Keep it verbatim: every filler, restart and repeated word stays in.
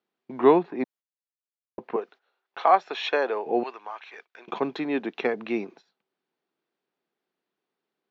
Growth in upward cast a shadow over the market and continued to cap gains.